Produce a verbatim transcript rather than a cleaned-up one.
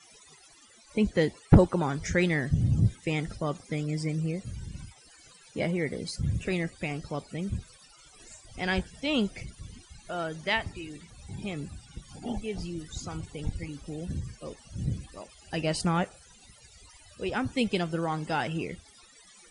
I think the Pokemon Trainer fan club thing is in here. Yeah, here it is. Trainer fan club thing. And I think uh, that dude, him, he gives you something pretty cool. Oh, well, I guess not. Wait, I'm thinking of the wrong guy here.